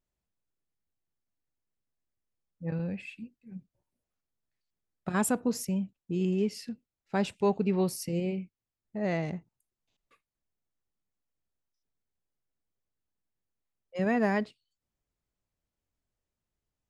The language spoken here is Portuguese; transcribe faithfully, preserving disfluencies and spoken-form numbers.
Oxi. Passa por cima. Isso. Faz pouco de você. É, é verdade.